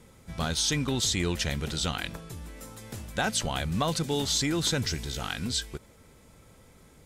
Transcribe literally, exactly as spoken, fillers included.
by a single seal chamber design. That's why multiple seal sentry designs with